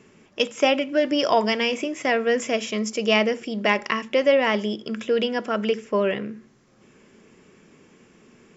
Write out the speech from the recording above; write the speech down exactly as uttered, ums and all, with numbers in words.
It said it will be organizing several sessions to gather feedback after the rally, including a public forum.